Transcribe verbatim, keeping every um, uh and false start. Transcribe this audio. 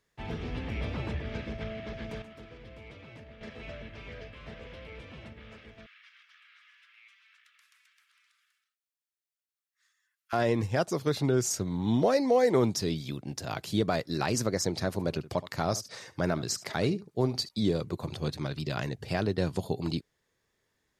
Ein herzerfrischendes Moin Moin und guten Tag hier bei Leise war gestern im Time for Metal Podcast. Mein Name ist Kai und ihr bekommt heute mal wieder eine Perle der Woche um die